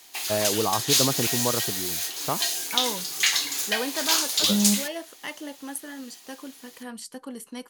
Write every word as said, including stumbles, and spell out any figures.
آآ والعصير ده مثلًا يكون مرّة في اليوم، صح؟ آه، لو أنت بقى هتقطّع شوية في أكلك مثلًا مش هتاكل فاكهة، مش هتاكل snack